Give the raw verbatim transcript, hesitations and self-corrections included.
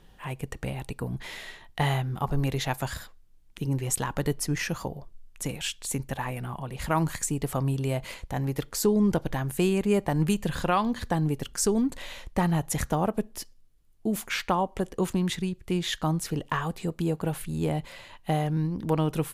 eigenen Beerdigung. Ähm, aber mir ist einfach irgendwie das Leben dazwischen gekommen. Zuerst sind der Reihe nach alle krank in der Familie, dann wieder gesund, aber dann Ferien, dann wieder krank, dann wieder gesund. Dann hat sich die Arbeit aufgestapelt auf meinem Schreibtisch, ganz viele Audiobiografien, ähm, die noch darauf